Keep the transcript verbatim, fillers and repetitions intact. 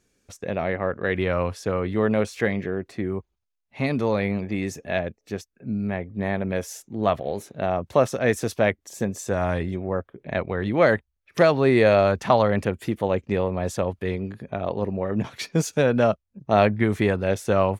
at iHeartRadio. So you're no stranger to handling these at just magnanimous levels. Uh, plus, I suspect since uh, you work at where you work, you're probably uh, tolerant of people like Neil and myself being uh, a little more obnoxious and uh, uh, goofy on this. So